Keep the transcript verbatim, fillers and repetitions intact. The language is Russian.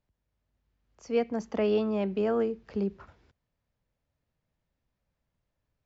цвет настроения белый клип